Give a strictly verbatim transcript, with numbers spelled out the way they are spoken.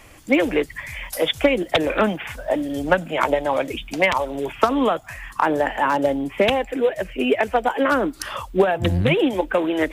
يولد اشكال العنف المبني على نوع الاجتماع والمسلط على على النساء في الفضاء العام. ومن بين مكونات